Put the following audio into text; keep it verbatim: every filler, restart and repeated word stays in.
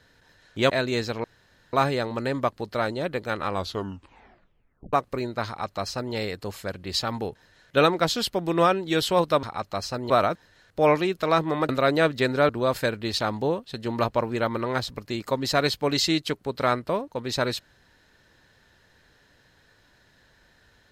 Ia Eliezer lah yang menembak putranya dengan alasan menolak perintah atasannya yaitu Ferdi Sambo. Dalam kasus pembunuhan Yosua Huta atasannya Barat, Polri telah memerannya Jenderal dua Ferdi Sambo, sejumlah perwira menengah seperti Komisaris Polisi Cuk Putranto, Komisaris